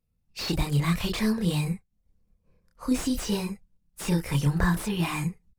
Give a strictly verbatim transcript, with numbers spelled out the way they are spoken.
是当你拉开窗帘，呼吸间就可拥抱自然。